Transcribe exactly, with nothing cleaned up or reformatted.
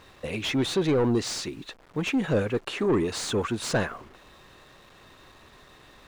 She was sitting on this seat when she heard a curious sort of sound.